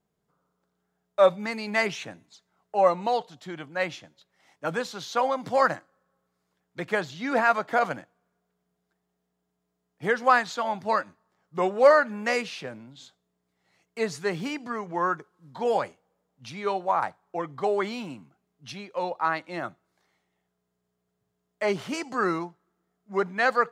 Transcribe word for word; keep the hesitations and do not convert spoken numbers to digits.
of many nations, or a multitude of nations. Now, this is so important because you have a covenant. Here's why it's so important. The word nations is the Hebrew word goy, G O Y, or goyim, G O I M. A Hebrew would never